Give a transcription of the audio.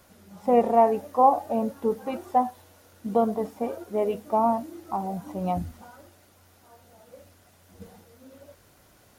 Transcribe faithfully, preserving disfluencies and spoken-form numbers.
Se radicó en Teplitz, donde se dedicaba a la enseñanza.